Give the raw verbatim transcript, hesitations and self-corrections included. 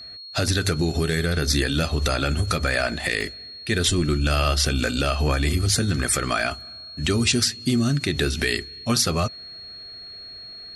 हजरत अबू हुरैरा रज़ी अल्लाह ताला अन्हु का बयान है कि रसूलुल्लाह सल्लल्लाहु अलैहि वसल्लम ने फरमाया, जो शख्स ईमान के जज्बे और सवाब